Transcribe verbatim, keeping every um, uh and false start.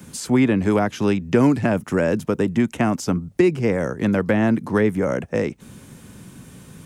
Sweden who actually don't have dreads, but they do count some big hair in their band Graveyard. Hey.